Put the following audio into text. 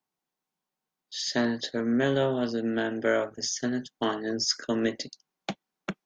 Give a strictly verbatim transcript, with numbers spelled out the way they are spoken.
Senator Miller was a member of the Senate Finance Committee.